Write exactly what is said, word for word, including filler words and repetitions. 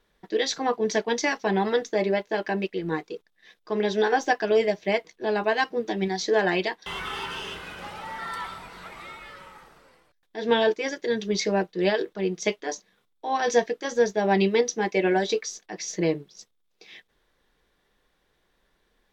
temperatures com a conseqüència de fenòmens derivats del canvi climàtic, com les onades de calor i de fred, l'elevada contaminació de l'aire, les malalties de transmissió bacterial per insectes o els efectes d'esdeveniments meteorològics extrems.